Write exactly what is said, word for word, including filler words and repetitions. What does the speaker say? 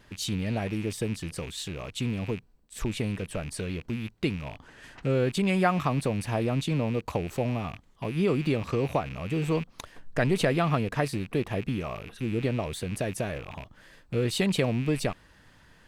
几年来的一个升值走势哦，今年会出现一个转折也不一定哦。呃，今年央行总裁杨金龙的口风啊，哦也有一点和缓哦，就是说感觉起来央行也开始对台币啊，这个有点老神在在了哈、哦。呃，先前我们不是讲